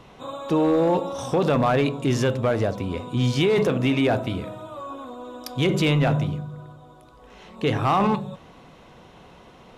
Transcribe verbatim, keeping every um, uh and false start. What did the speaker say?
तो खुद हमारी इज्जत बढ़ जाती है। ये तब्दीली आती है, ये चेंज आती है कि हम